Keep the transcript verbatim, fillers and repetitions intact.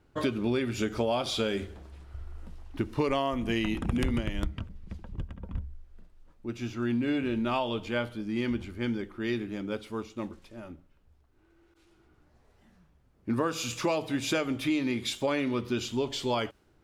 The believers at Colossae to put on the new man, which is renewed in knowledge after the image of him that created him. That's verse number ten. In verses twelve through seventeen, he explained what this looks like.